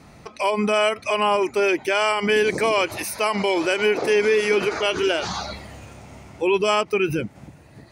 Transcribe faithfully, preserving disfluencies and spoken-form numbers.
on dört on altı Kamil Koç İstanbul Demir T V iyi yolculuklar diler. Uludağ Turizm.